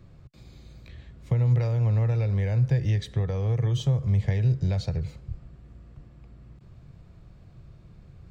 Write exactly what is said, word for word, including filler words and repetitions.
Fue nombrado en honor al almirante y explorador ruso Mijaíl Lázarev.